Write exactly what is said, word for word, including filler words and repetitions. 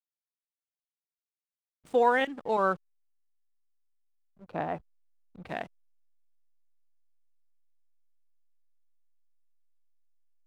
Foreign or? Okay. Okay.